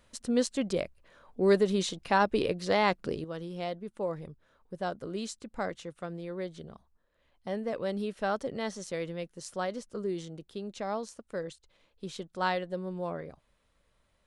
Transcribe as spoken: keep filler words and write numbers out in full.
to Mister Dick were that he should copy exactly what he had before him without the least departure from the original, and that when he felt it necessary to make the slightest allusion to King Charles the First, he should fly to the memorial.